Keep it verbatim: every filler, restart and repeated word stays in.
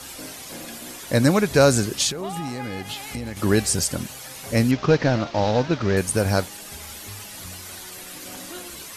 And then what it does is it shows the image in a grid system. And you click on all the grids that have